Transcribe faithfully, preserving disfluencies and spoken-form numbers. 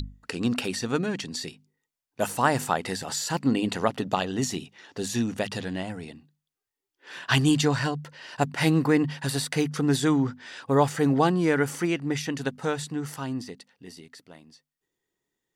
in case of emergency. The firefighters are suddenly interrupted by Lizzie, the zoo veterinarian. "I need your help. A penguin has escaped from the zoo. We're offering one year of free admission to the person who finds it," Lizzie explains.